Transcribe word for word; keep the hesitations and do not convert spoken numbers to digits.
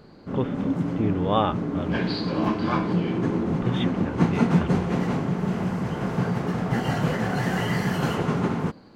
コストっていうのはあの都市部なんで